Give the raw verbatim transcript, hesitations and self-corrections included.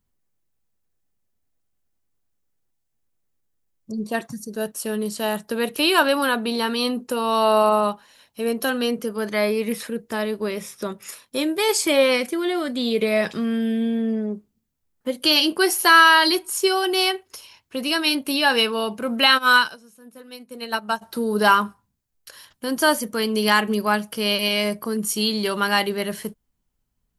In certe situazioni, certo, perché io avevo un abbigliamento, eventualmente potrei risfruttare questo. E invece ti volevo dire, mm, perché in questa lezione praticamente io avevo problema sostanzialmente nella battuta. Non so se puoi indicarmi qualche consiglio, magari per effettuare.